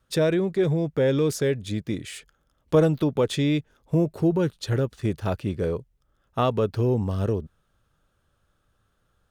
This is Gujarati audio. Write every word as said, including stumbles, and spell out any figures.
વિચાર્યું કે હું પહેલો સેટ જીતીશ, પરંતુ પછી હું ખૂબ જ ઝડપથી થાકી ગયો. આ બધો મારો દોષ હતો.